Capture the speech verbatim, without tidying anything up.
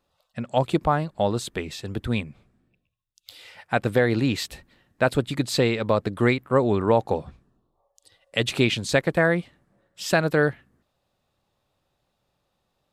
and occupying all the space in between. At the very least, that's what you could say about the great Raul Roco, Education Secretary, Senator,